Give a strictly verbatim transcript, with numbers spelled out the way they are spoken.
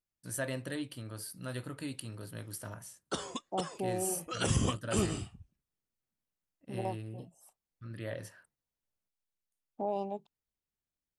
Estaría entre Vikingos. No, yo creo que Vikingos me gusta más. Ok, Que es de otra serie. Eh, gracias. Pondría esa. Bueno,